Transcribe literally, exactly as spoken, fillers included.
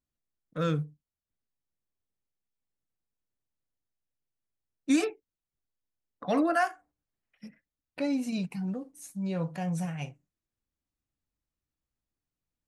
Ừ. Ý, có luôn á? Cây gì càng đốt nhiều càng dài?